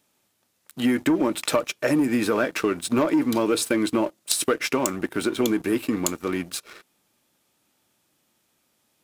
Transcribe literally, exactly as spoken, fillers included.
you don't want to touch any of these electrodes, not even while this thing's not switched on, because it's only breaking one of the leads.